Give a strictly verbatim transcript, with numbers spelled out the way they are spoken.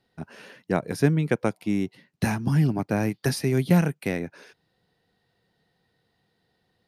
Ja, ja se, minkä takia tämä maailma, tää ei, tässä ei ole järkeä. Ja